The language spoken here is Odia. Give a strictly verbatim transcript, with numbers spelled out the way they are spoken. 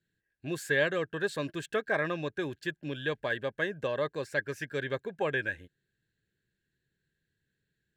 ମୁଁ ସେୟାର୍ଡ ଅଟୋରେ ସନ୍ତୁଷ୍ଟ କାରଣ ମୋତେ ଉଚିତ ମୂଲ୍ୟ ପାଇବା ପାଇଁ ଦର କଷାକଷି କରିବାକୁ ପଡ଼େ ନାହିଁ।